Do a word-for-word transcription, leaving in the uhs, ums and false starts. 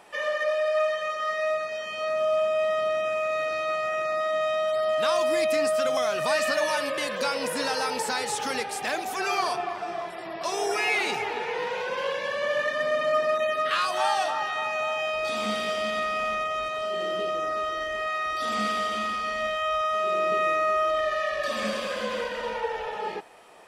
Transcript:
Now greetings to the world. Vice of the one big Gangzilla alongside Skrillex. Them for no. Ooh wee. Ow.